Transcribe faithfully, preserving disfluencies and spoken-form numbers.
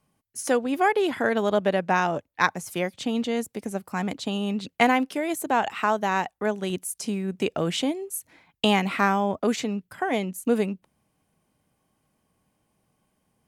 So, we've already heard a little bit about atmospheric changes because of climate change, and I'm curious about how that relates to the oceans and how ocean currents moving